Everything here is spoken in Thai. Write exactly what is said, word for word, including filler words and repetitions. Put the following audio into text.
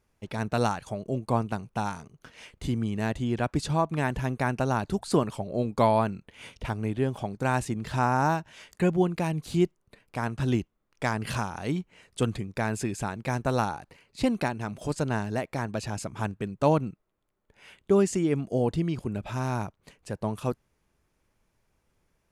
ในการตลาดขององค์กรต่างๆที่มีหน้าที่รับผิดชอบงานทางการตลาดทุกส่วนขององค์กรทั้งในเรื่องของตราสินค้ากระบวนการคิดการผลิตการขายจนถึงการสื่อสารการตลาดเช่นการทำโฆษณาและการประชาสัมพันธ์เป็นต้นโดย ซี เอ็ม โอ ที่มีคุณภาพจะต้องเข้า